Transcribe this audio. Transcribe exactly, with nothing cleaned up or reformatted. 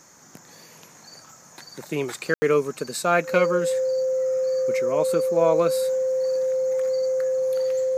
The theme is carried over to the side covers, which are also flawless.